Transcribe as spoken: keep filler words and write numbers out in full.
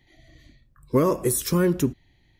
Well, it's trying to